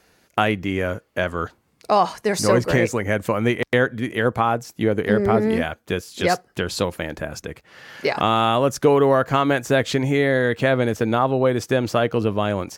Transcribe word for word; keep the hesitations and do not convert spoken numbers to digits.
idea ever. Oh, they're so noise great. Canceling headphone. The Air the AirPods. You have the AirPods. Mm-hmm. Yeah, just just yep. they're so fantastic. Yeah. Uh, let's go to our comment section here, Kevin. It's a novel way to stem cycles of violence.